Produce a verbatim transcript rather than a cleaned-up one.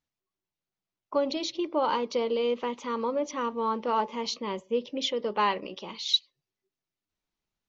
گنجشکی با عجله و تمام توان به آتش نزدیک میشد و برمیگشت.